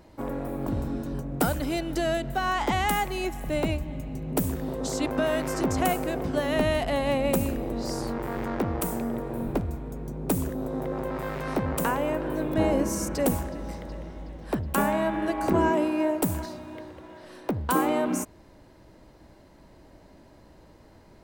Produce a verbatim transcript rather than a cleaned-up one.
Unhindered by anything, she burns to take her place. I am the mystic, I am the quiet, I am